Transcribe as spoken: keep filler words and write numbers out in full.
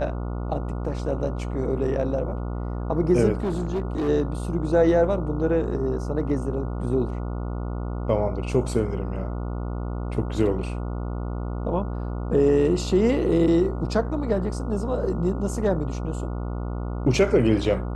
antik taşlardan çıkıyor. Öyle yerler var. Ama gezilip Evet. gözülecek e, bir sürü güzel yer var. Bunları e, sana gezdirelim. Güzel olur. Tamamdır. Çok sevinirim ya. Çok güzel olur. Tamam. E, şeyi e, uçakla mı geleceksin? Ne zaman, ne- nasıl gelmeyi düşünüyorsun? Uçakla geleceğim.